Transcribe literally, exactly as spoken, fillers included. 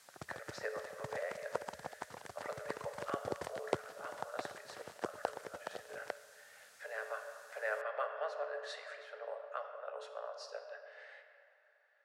Kan du se någonting på vägen? Man pratar mycket om ammor, att ammorna sprider smittan från ungarna och så vidare. För när jag, för när jag var mamma som hade syfilis för någon ammorna då som man anställde,